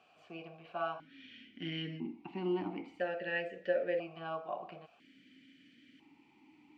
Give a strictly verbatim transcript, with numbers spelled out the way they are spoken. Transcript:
Sweden before. Um, I feel a little bit disorganised. I don't really know what we're going to